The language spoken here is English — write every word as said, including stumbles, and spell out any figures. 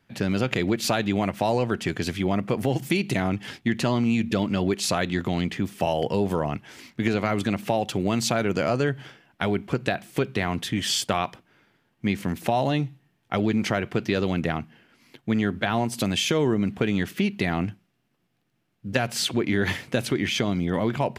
to them is, okay, which side do you want to fall over to? Because if you want to put both feet down, you're telling me you don't know which side you're going to fall over on. Because if I was going to fall to one side or the other, I would put that foot down to stop me from falling. I wouldn't try to put the other one down. When you're balanced on the showroom and putting your feet down, that's what you're that's what you're showing me. You're, we call it